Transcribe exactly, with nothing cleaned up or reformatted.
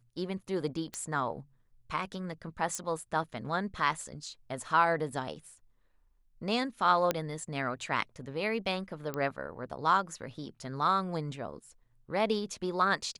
even through the deep snow, packing the compressible stuff in one passage as hard as ice. Nan followed in this narrow track to the very bank of the river where the logs were heaped in long windrows, ready to be launched